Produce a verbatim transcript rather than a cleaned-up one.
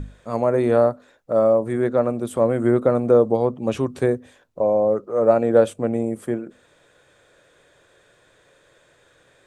हमारे यहाँ अ, विवेकानंद, स्वामी विवेकानंद बहुत मशहूर थे। और रानी रासमणी, फिर